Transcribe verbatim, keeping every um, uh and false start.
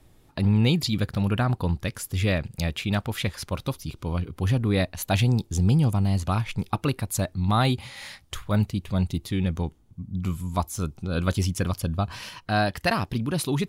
Nejdříve k tomu dodám kontext, že Čína po všech sportovcích požaduje stažení zmiňované zvláštní aplikace My dvacet dvacet dva nebo dva tisíce dvacet dva, která prý bude sloužit